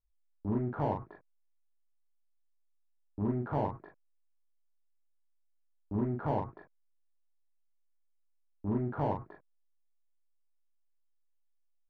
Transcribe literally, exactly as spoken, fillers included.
record, record, record, record.